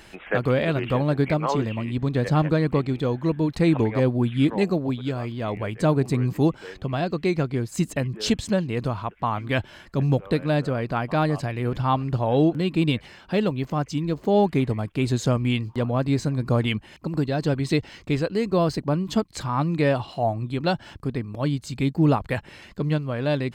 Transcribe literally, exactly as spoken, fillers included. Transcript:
嗱，佢係 Alan 講啦，佢今次嚟墨爾本就係參加一個叫做 Global Table 嘅會議。呢個會議係由維州嘅政府同埋一個機構叫做 Seeds and Chips 咧嚟喺度合辦嘅。咁目的咧就係大家一齊嚟到探討呢幾年喺農業發展嘅科技同埋技術上面有冇一啲新嘅概念。咁佢就一再表示，其實呢個食品出產嘅行業咧，佢哋唔可以自己孤立嘅。咁因為咧，你